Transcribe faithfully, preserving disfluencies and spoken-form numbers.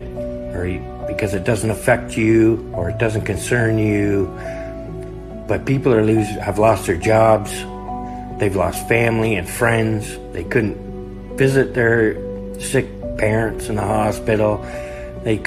or you, because it doesn't affect you or it doesn't concern you. But people are lose, have lost their jobs. They've lost family and friends. They couldn't visit their sick parents in the hospital. They